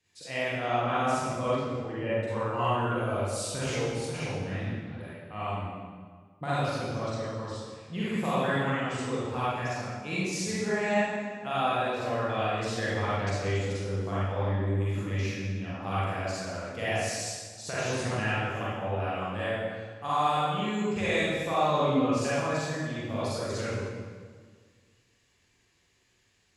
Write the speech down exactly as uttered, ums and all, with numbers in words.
And uh, my last thing I'll before we get into our honored uh, special special man today. Um, my last thing I'll of course, you can follow Very Morning underscore the podcast on Instagram. Uh, that is our uh, Instagram podcast page. That's where we find all your new information, you know, podcasts, uh, guests, specials coming out. You'll find all that on there. Um, you can follow you on Instagram. You can follow us.